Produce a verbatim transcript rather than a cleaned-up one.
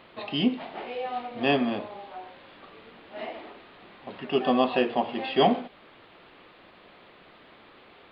Ski, même a plutôt tendance à être en flexion.